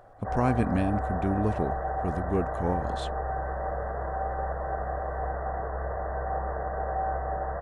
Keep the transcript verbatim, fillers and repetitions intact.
a private man could do little for the good cause.